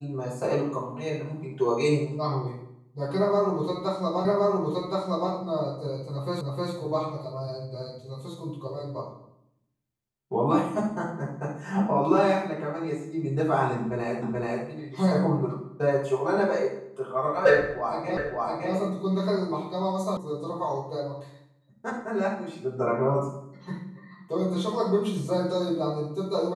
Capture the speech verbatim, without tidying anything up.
المسائل القانونية اللي ممكن تواجهني. يا لهوي! ده كده بقى الروبوتات داخلة بقى كده بقى الروبوتات داخلة بقى تنا- ت- تنافس تنافسكوا بقى احنا كمان، ده تنافسكوا انتوا كمان بقى. والله والله احنا كمان يا سيدي بندافع عن البني البني ادمين اللي بيسرقوا من الروبوتات. شغلانه بقت غرائب وعجائب انت مثلا وعجائب. تكون داخل المحكمة مثلا تترفع قدامك. لا مش للدرجات دي. طب انت شغلك بيمشي ازاي طيب؟ يعني بتبدأ